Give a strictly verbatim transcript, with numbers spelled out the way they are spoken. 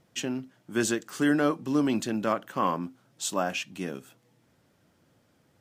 visit clearnote bloomington dot com slash give.